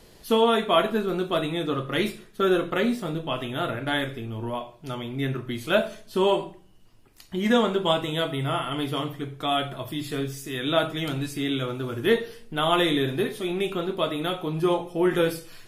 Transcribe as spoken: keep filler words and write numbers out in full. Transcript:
So இப்போ அடுத்தது வந்து பாத்தீங்கன்னா இதோட பிரைஸ். சோ இதோட பிரைஸ் வந்து பாத்தீங்கன்னா ரெண்டாயிரத்தி ஐநூறு ரூபா நம்ம இந்தியன் ருபீஸ்ல. சோ இத வந்து பாத்தீங்க அப்படின்னா அமேசான், பிளிப்கார்ட் அபிஷியல்ஸ் எல்லாத்துலயும் வந்து சேல்ல வந்து வருது நாளையில இருந்து. சோ இன்னைக்கு வந்து பாத்தீங்கன்னா கொஞ்சம் ஹோல்டர்ஸ்